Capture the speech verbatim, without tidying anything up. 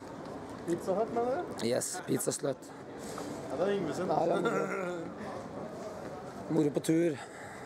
Pizza Hut med det? Yes, Pizza Slut. Ja, det er Yngve sin. Moro på tur.